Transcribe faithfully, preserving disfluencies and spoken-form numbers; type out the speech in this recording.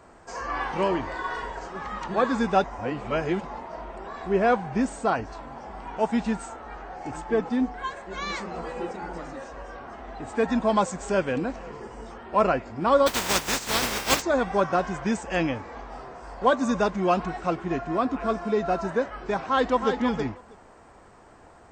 Drawing. What is it that we have this side, of which it's it's thirteen. It's thirteen comma six seven. All right. Now that we've got this one, we also have got that is this angle. What is it that we want to calculate? We want to calculate that is the, the height of the building.